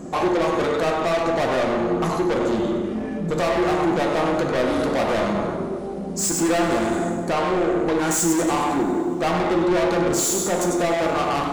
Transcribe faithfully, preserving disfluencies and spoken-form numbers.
Aku telah berkata kepadamu, aku pergi, tetapi aku datang kembali kepadamu. Sekiranya kamu mengasihi aku, kamu tentu akan bersuka cita karena aku